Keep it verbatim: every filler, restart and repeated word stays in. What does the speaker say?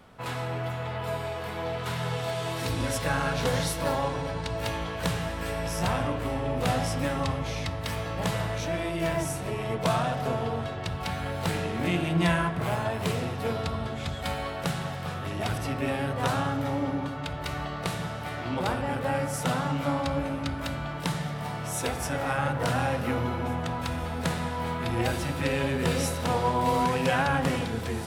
Neskážeš stôl, za ruku vezmeš, že jestli батл, ты меня проведешь, я в тебе тону, благодать со мной, сердце отдаю, я теперь весь твой, я любит.